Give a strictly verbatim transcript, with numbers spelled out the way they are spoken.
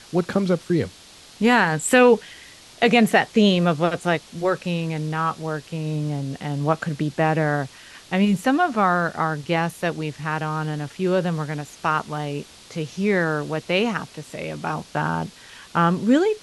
What comes up for you? Yeah. So against that theme of what's like working and not working and, and what could be better. I mean, some of our, our guests that we've had on, and a few of them we're going to spotlight to hear what they have to say about that, um, really